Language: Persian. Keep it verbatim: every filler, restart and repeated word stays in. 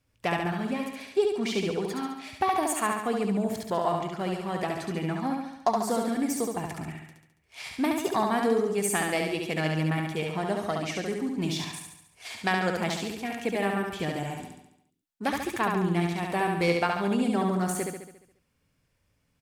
در نهایت یک گوشه اتاق بعد از حرفهای مفت با آمریکایی‌ها در طول نهار آزادانه صحبت کنند. متی آمد و روی صندلی کناری من که حالا خالی شده بود نشست. من را تشویق کرد که بروم پیاده روی. وقتی قبول نکردم به بهانه نامناسب